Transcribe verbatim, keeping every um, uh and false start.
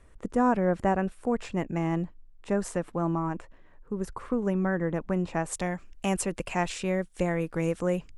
the daughter of that unfortunate man, Joseph Wilmot, who was cruelly murdered at Winchester," answered the cashier very gravely.